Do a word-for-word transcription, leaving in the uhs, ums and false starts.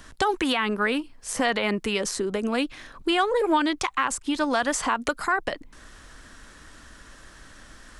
"Don't be angry," said Anthea soothingly. "We only wanted to ask you to let us have the carpet."